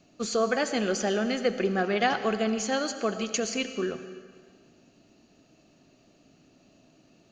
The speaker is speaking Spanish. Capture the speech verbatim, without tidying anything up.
sus obras en los salones de primavera organizados por dicho círculo.